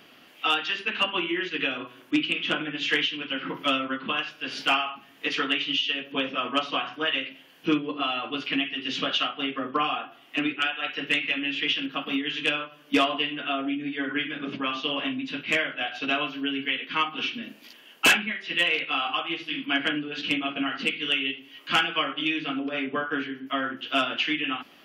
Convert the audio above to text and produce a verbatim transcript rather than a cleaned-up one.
Uh, just a couple years ago, we came to administration with a uh, request to stop its relationship with uh, Russell Athletic, who uh, was connected to sweatshop labor abroad. And we, I'd like to thank the administration a couple years ago. Y'all didn't uh, renew your agreement with Russell, and we took care of that. So that was a really great accomplishment. I'm here today, uh, obviously my friend Lewis came up and articulated kind of our views on the way workers are, are uh, treated on